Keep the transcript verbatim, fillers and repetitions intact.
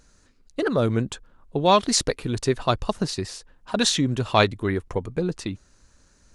In a moment, a wildly speculative hypothesis had assumed a high degree of probability.